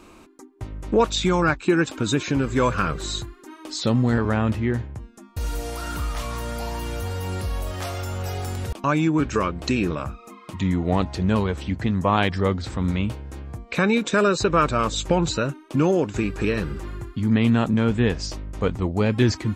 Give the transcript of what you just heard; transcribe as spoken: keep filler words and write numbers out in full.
What's your accurate position of your house? Somewhere around here. Are you a drug dealer? Do you want to know if you can buy drugs from me? Can you tell us about our sponsor, NordVPN? You may not know this, but the web is completely